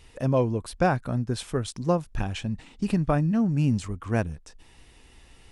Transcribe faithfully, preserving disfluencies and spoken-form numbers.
M O looks back on this first love passion. He can by no means regret it.